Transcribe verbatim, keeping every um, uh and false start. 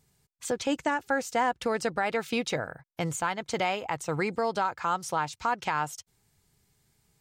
So take that first step towards a brighter future and sign up today at Cerebral.com slash podcast.